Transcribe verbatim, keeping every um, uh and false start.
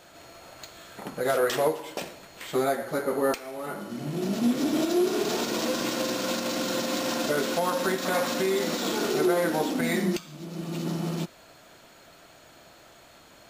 I got a remote so that I can clip it wherever I want it. There's four preset speeds, the variable speed.